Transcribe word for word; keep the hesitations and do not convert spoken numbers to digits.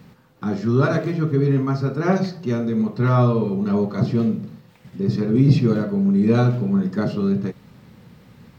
ayudar a aquellos que vienen más atrás, que han demostrado una vocación de servicio a la comunidad, como en el caso de esta